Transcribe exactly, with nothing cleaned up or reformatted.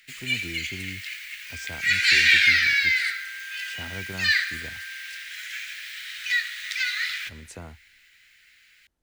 Nu kunne det ikke lide, og sammen tjente de husets Shalagram Shiva. Kommentar.